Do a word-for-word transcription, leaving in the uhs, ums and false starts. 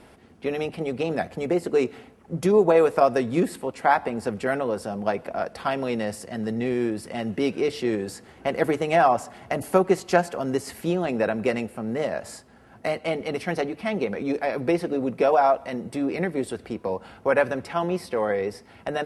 Do you know what I mean? Can you game that? Can you basically do away with all the useful trappings of journalism, like uh, timeliness and the news and big issues and everything else, and focus just on this feeling that I'm getting from this? And, and, and it turns out you can game it. You I basically would go out and do interviews with people, or I'd have them tell me stories, and then